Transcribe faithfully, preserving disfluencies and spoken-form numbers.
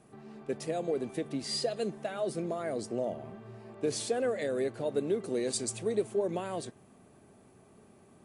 The tail more than fifty-seven thousand miles long. The center area, called the nucleus, is three to four miles